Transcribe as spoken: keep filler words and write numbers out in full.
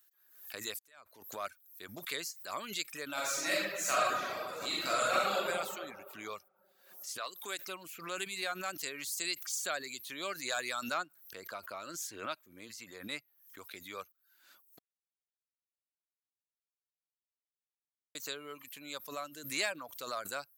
Hedefte Akkurk var ve bu kez daha öncekilerin aksine sadece bir kararlı operasyon yürütülüyor. Silahlı kuvvetler unsurları bir yandan teröristleri etkisiz hale getiriyor, diğer yandan P K K'nın sığınak ve mevzilerini yok ediyor. Terör örgütünün yapılandığı diğer noktalarda